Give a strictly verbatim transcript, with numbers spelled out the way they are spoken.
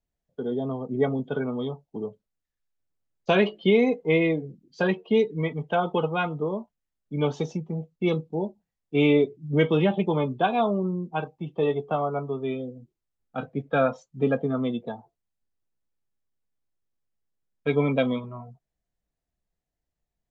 pero ya no iríamos a un terreno muy oscuro. ¿Sabes qué? Eh, ¿sabes qué? Me, me estaba acordando, y no sé si tienes tiempo, eh, ¿me podrías recomendar a un artista, ya que estaba hablando de artistas de Latinoamérica? Recomiéndame uno.